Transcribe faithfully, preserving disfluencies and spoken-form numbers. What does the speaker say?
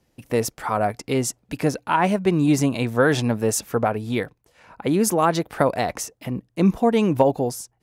this product is because I have been using a version of this for about a year. I use Logic Pro X, and importing vocals